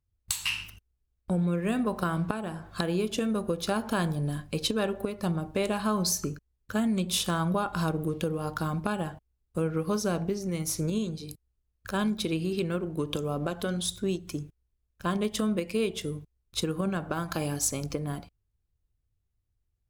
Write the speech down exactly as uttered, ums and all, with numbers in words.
Omu rurembo Kampala hariyo ekyombeko kya kanyina eki barikweta Mapeera House kandi nikishangwa aha ruguuto rwa Kampala oruriho za bizinesi nyingi kandi kiri haihi n'oruguuto rwa Button Street kandi ekyombeko ekyo kiriho na banka ya Centenary.